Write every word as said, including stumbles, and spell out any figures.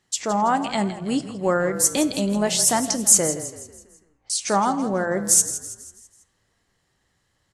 Strong and weak words in English sentences. Strong words.